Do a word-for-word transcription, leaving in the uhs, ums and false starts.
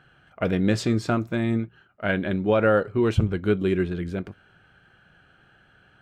Are they missing something? And and what are who are some of the good leaders that exemplify?